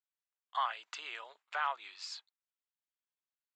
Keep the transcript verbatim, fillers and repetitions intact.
Ideal values.